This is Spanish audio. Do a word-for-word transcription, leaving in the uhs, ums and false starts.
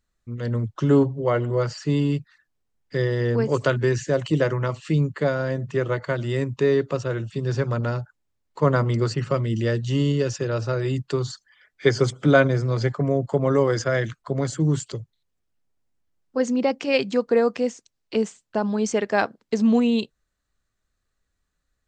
en un club o algo así, eh, o Pues tal vez alquilar una finca en tierra caliente, pasar el fin de semana con amigos y familia allí, hacer asaditos, esos planes, no sé cómo, cómo lo ves a él, cómo es su gusto. Pues mira que yo creo que es, está muy cerca, es muy